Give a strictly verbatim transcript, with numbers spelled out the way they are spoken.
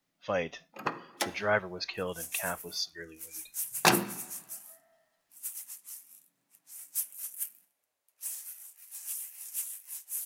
fight, the driver was killed and Cap was severely wounded.